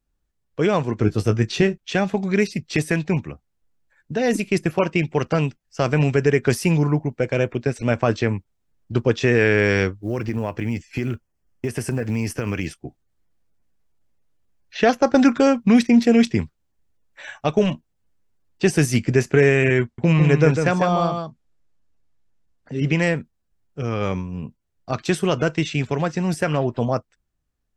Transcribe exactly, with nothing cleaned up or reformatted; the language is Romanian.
Păi eu am vrut prețul ăsta, de ce? Ce am făcut greșit? Ce se întâmplă? De-aia zic că este foarte important să avem în vedere că singurul lucru pe care putem să mai facem după ce ordinul a primit fil este să ne administrăm riscul. Și asta pentru că nu știm ce nu știm. Acum, ce să zic despre cum ne dăm, ne dăm seama... seama... Ei bine, accesul la date și informații nu înseamnă automat